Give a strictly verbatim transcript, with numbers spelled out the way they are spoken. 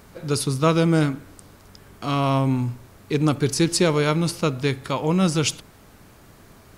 да создадеме а, една перцепција во јавноста дека она зашто